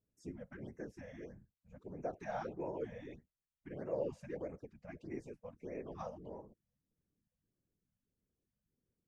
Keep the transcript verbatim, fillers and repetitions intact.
Si me permites eh, recomendarte algo, eh, primero sería bueno que te tranquilices porque enojado no.